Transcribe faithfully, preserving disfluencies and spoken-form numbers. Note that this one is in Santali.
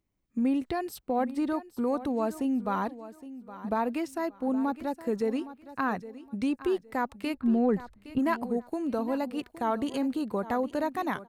ᱢᱤᱞᱴᱚᱱ ᱥᱯᱚᱴᱡᱤᱨᱳ ᱠᱞᱳᱛᱷ ᱣᱭᱟᱥᱤᱝ ᱵᱟᱨ, ᱵᱟᱨᱜᱮᱥᱟᱭ ᱯᱩᱱ ᱢᱟᱱᱛᱨᱟ ᱠᱷᱟᱹᱡᱟᱹᱲᱤ ᱟᱨ ᱰᱤᱯᱤ ᱠᱟᱯᱠᱮᱠ ᱢᱳᱞᱰᱥ ᱤᱧᱟᱜ ᱦᱩᱠᱩᱢ ᱫᱚᱦᱚ ᱞᱟᱹᱜᱤᱫ ᱠᱟᱹᱣᱰᱤ ᱮᱢ ᱠᱤ ᱜᱚᱴᱟ ᱩᱛᱟᱹᱨ ᱟᱠᱟᱱᱟ ?